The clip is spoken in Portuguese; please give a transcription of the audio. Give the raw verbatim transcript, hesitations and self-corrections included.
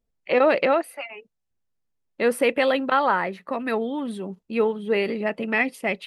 Eu, eu sei, eu sei pela embalagem. Como eu uso, e eu uso ele já tem mais de sete